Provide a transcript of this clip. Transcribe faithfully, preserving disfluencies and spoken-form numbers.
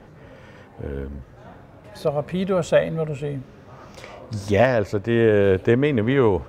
Øh. Så Rapido er sagen, vil du sige? Ja, altså det, det mener vi jo